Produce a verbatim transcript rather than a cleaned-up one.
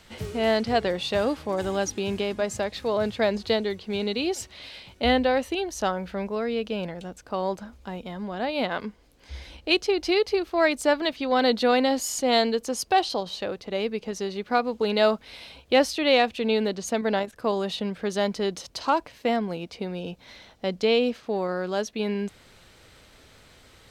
and Heather's show for the lesbian, gay, bisexual, and transgendered communities, and our theme song from Gloria Gaynor that's called I Am What I Am. eight two two, two four eight seven if you want to join us, and it's a special show today because, as you probably know, yesterday afternoon the December ninth Coalition presented Talk Family to Me, a day for lesbian